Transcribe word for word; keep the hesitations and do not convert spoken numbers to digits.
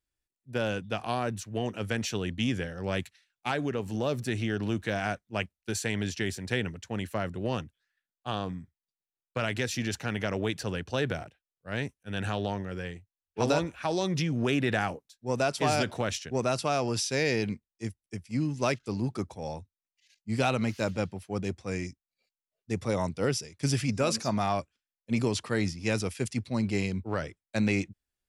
the the odds won't eventually be there. Like, I would have loved to hear Luka at like the same as Jason Tatum at twenty-five to one. Um, but I guess you just kind of got to wait till they play bad, right? And then how long are they? How well, that, long? How long do you wait it out? Well, that's why is the question. Well, that's why I was saying if if you like the Luka call, you got to make that bet before they play. They play on Thursday, because if he does come out and he goes crazy, he has a fifty point game, right? And they